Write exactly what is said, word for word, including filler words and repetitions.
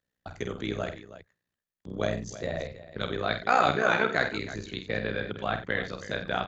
Like it'll be like Wednesday. It'll be like, oh no, I don't got games this weekend, and then the Black Bears will send out